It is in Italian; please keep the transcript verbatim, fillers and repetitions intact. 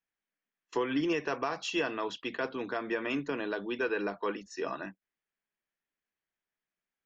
Follini e Tabacci hanno auspicato un cambiamento nella guida della coalizione.